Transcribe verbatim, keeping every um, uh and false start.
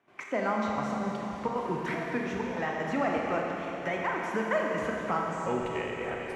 Excellente chanson qui n'a pas ou très peu joué à la radio à l'époque. D'ailleurs, tu devrais aimer ça, je pense. OK.